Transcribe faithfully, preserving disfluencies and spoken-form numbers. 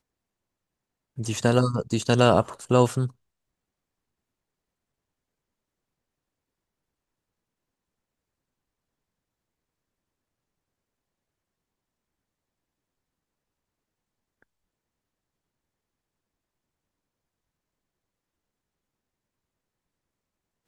Die schneller, die schneller ablaufen.